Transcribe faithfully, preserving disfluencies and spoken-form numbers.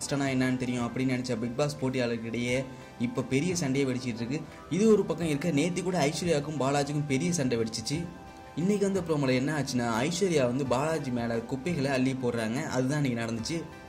என்னன்னு தெரியும் அப்படின்னு நினைச்ச பிக் பாஸ் போட்டியாளர்களிடையே இப்போ பெரிய சண்டையை வெடிச்சிட்டு இருக்கு. இது ஒரு பக்கம் இருக்க, நேற்று கூட ஐஸ்வர்யாவுக்கும் பாலாஜிக்கும் பெரிய சண்டை வெடிச்சிச்சு. இன்னைக்கு வந்து ப்ரோமோல என்ன ஆச்சுன்னா, ஐஸ்வர்யா வந்து பாலாஜி மேலே குப்பைகளை அள்ளி போடுறாங்க. அதுதான் இன்னைக்கு நடந்துச்சு.